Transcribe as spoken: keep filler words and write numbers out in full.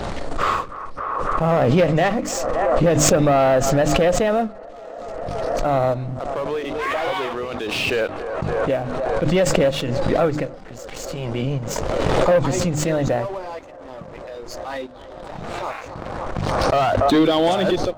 Uh, he had an axe. He had some uh, some S K S ammo. Um, probably probably ruined his shit. Yeah, but the S K S shit is. I always got pristine beans. Oh, pristine sailing bag. Alright, dude, I want to get some.